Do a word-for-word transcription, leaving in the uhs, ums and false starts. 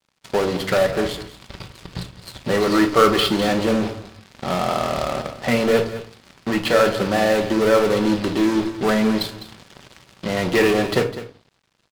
for these tractors. They would refurbish the engine, uh, paint it, recharge the mag, do whatever they need to do, rings, and get it in tip-tip